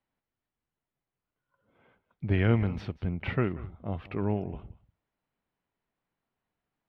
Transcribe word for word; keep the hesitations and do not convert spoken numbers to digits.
The omens have been true, after all.